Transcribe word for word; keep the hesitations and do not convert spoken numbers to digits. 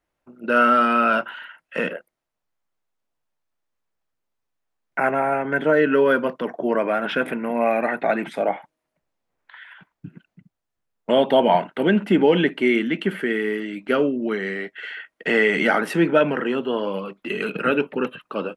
ده آه، انا من رأيي اللي هو يبطل كورة بقى، انا شايف ان هو راحت عليه بصراحة. اه طبعا. طب انت بقول لك ايه ليكي في جو، آه، يعني سيبك بقى من الرياضة، رياضة كرة القدم،